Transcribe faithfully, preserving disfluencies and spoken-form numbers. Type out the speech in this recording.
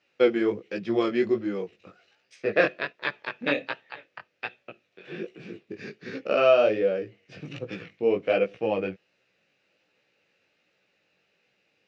É meu, é de um amigo meu. Ai, ai. Pô, cara, foda.